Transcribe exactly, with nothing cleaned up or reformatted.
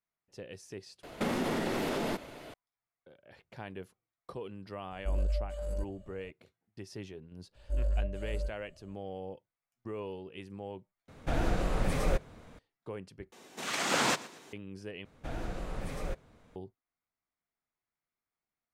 to assist uh, kind of cut and dry on the track rule break decisions, and the race director more role is more going to be things that